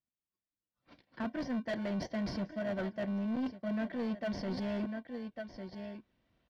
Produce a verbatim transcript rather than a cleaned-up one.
Ha presentat la instància fora del termini o no acredita el segell, no acredita el segell.